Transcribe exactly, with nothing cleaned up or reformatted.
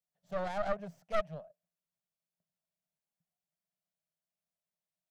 So I, I would just schedule it.